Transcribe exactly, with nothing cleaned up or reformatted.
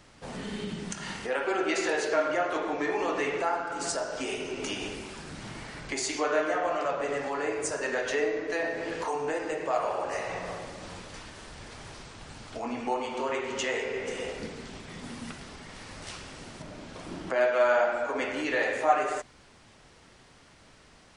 Era quello di essere scambiato come uno dei tanti sapienti che si guadagnavano la benevolenza della gente con belle parole, un imbonitore di gente, per, come dire, fare